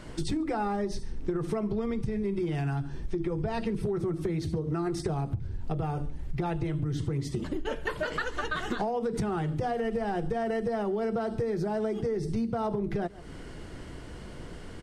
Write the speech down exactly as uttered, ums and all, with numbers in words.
Two guys that are from Bloomington, Indiana, that go back and forth on Facebook nonstop about goddamn Bruce Springsteen. All the time. Da-da-da, da-da-da, what about this? I like this. Deep album cut.